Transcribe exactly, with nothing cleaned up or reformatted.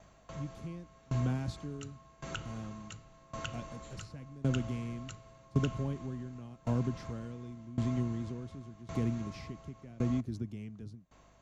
you can't master um, a, a segment of a game to the point where you're not arbitrarily losing your resources or just getting the shit kicked out of you because the game doesn't